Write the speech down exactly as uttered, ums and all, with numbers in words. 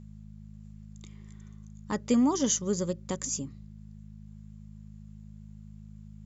а ты можешь вызвать такси